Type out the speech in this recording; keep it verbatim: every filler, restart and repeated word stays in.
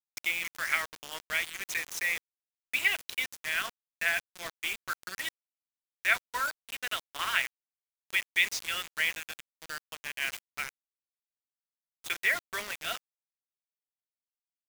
game for however long, right? You would say the same. We have kids now that are being recruited that weren't even alive when Vince Young ran into the corner and won that national title. So they're growing up.